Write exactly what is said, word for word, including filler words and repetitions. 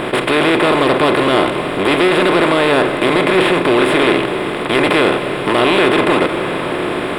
ഓസ്ട്രേലിയക്കാർ നടപ്പാക്കുന്ന വിവേചനപരമായ ഇമിഗ്രേഷൻ പോളിസികളിൽ എനിക്ക് നല്ല എതിർപ്പുണ്ട്.